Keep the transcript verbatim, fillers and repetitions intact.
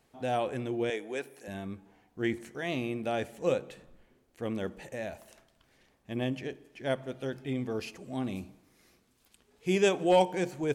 thou in the way with them, refrain thy foot from their path. And then chapter thirteen, verse twenty. He that walketh with